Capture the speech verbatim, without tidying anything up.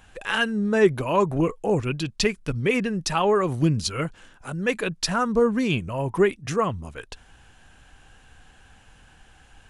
and Magog were ordered to take the Maiden Tower of Windsor and make a tambourine or great drum of it.